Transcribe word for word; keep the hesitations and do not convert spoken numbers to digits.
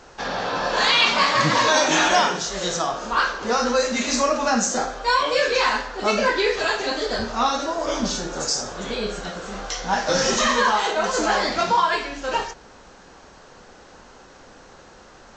Ja, det, var, det kan ju hålla på vänster. Ja, det gjorde jag. Jag tänkte att Gud förrän hela tiden. Ja, det var orange lite också. Det är inte så lätt att se. Nej, jag tycker det var... Det var bara gult och rött.